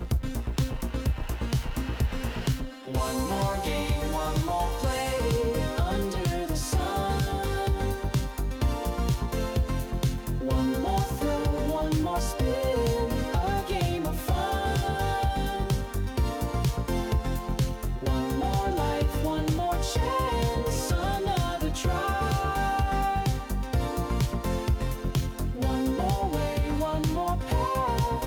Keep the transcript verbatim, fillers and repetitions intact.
One more game, one more play under the sun. One more throw, one more spin, a game of fun. One more life, one more chance, another try. One more way, one more path,